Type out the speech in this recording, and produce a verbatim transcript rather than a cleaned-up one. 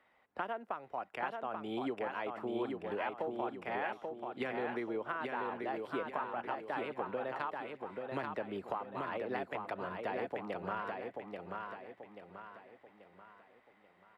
ถ้าท่านฟังพอดแคสต์ตอนนี้อยู่บน iTunes หรือ Apple Podcast อย่าลืมรีวิวห้าดาวและเขียนความประทับใจให้ผมด้วยนะครับมันจะมีความหมายและเป็นกำลังใจให้ผมอย่างมาก